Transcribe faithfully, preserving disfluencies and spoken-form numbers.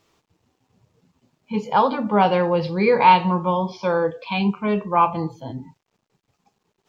His elder brother was Rear Admiral Sir Tancred Robinson.